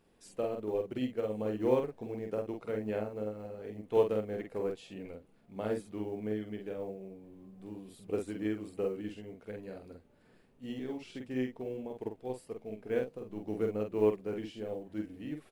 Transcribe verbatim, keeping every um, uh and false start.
Estado abriga a maior comunidade ucraniana em toda a América Latina, mais do meio milhão dos brasileiros da origem ucraniana. E eu cheguei com uma proposta concreta do governador da região de Lviv,